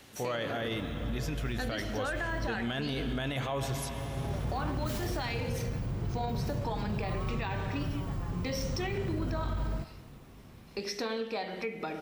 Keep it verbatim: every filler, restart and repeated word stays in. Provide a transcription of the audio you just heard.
For I, I listened to this and fact was that many many houses on both the sides forms the common carotid artery distal to the external carotid bud.